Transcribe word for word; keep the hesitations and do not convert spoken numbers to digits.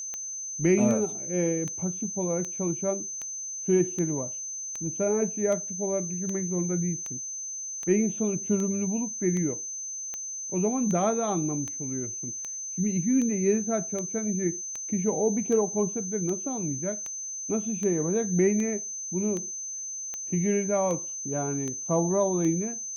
Beynin Evet. e, pasif olarak çalışan süreçleri var. Şimdi sen her şeyi aktif olarak düşünmek zorunda değilsin. Beyin sana çözümünü bulup veriyor. O zaman daha da anlamış oluyorsun. Şimdi iki günde yedi saat çalışan kişi, kişi o bir kere o konseptleri nasıl anlayacak? Nasıl şey yapacak? Beyni bunu figure it out, yani kavra olayını